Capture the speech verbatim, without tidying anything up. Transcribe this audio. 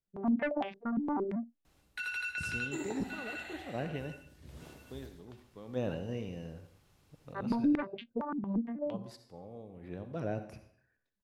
Sim, eles falaram de personagem, né? Põe Snoopy, põe Homem-Aranha, nossa, Bob Esponja, é um barato.